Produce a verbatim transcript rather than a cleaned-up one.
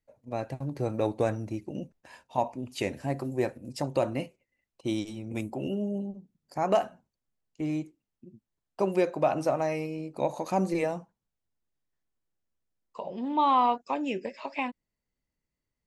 Và thông thường đầu tuần thì cũng họp triển khai công việc trong tuần ấy, thì mình cũng khá bận. Thì công việc của bạn dạo này có khó khăn gì không? Cũng ờ, có nhiều cái khó khăn.